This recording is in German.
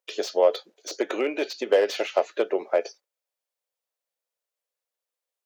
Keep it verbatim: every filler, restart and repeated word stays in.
Wort. Es begründet die Weltherrschaft der Dummheit.